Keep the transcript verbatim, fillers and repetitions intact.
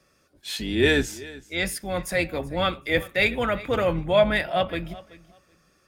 She is. It's gonna take a woman if they gonna put a woman up against